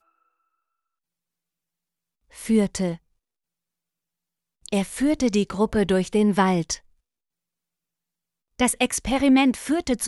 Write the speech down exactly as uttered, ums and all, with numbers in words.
Führte. Er führte die Gruppe durch den Wald. Das Experiment führte zu